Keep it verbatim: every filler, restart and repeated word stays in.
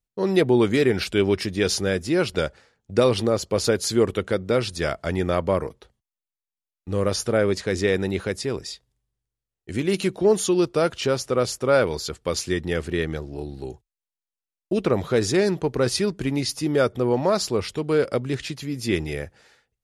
Он не был уверен, что его чудесная одежда должна спасать сверток от дождя, а не наоборот. Но расстраивать хозяина не хотелось. Великий консул и так часто расстраивался в последнее время, Лулу. Утром хозяин попросил принести мятного масла, чтобы облегчить видение,